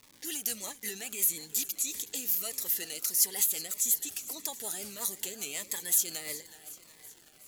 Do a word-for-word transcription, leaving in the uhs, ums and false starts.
Tous les deux mois, le magazine Diptyque est votre fenêtre sur la scène artistique contemporaine marocaine et internationale.